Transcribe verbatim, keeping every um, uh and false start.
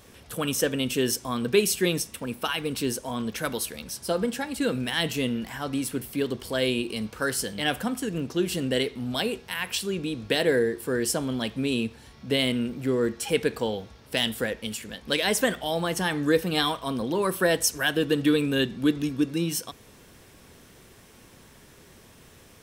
twenty-seven inches on the bass strings, twenty-five inches on the treble strings. So I've been trying to imagine how these would feel to play in person, and I've come to the conclusion that it might actually be better for someone like me than your typical fan fret instrument. Like, I spent all my time riffing out on the lower frets rather than doing the widdly widdlies.